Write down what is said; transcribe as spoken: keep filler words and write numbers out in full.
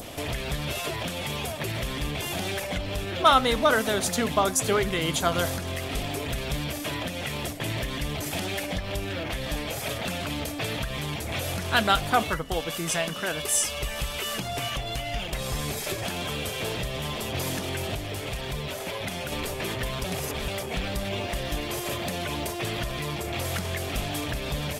Mommy, what are those two bugs doing to each other? I'm not comfortable with these end credits.